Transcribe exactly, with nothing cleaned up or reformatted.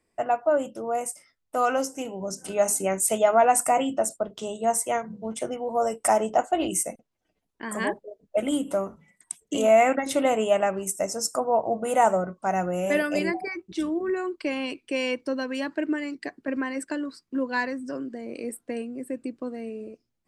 de la cueva y tú ves todos los dibujos que ellos hacían. Se llama Las Caritas porque ellos hacían mucho dibujo de caritas felices, Ajá, como con pelito. Y sí. es una chulería a la vista. Eso es como un mirador para ver Pero mira el... qué chulo que, que todavía permanezca, permanezcan los lugares donde estén ese tipo de,